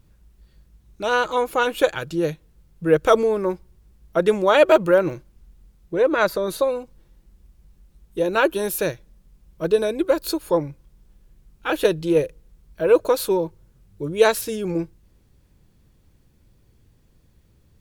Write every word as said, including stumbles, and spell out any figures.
na ɔmfa nhwɛ adeɛ. Brɛ pa mu no, ɔde mmuaeɛ bɛbrɛ no. Wei ma asonson yɛ n'adwene sɛ ɔde n'ani bɛto fam ahwɛ deɛ ɛrekɔ so wɔ wiase yi mu.